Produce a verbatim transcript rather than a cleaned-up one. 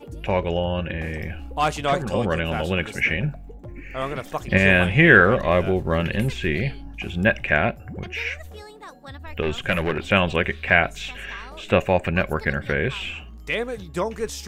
toggle on a oh, actually, no, I can totally running on the Linux machine. Oh, I'm gonna fucking and here I will run N C, which is netcat, which does kind of what it sounds like. It cats stuff off a network interface. Damn it, you don't get